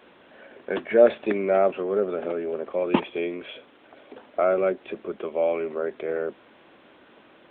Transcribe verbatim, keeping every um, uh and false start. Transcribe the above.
adjusting knobs, or whatever the hell you want to call these things, I like to put the volume right there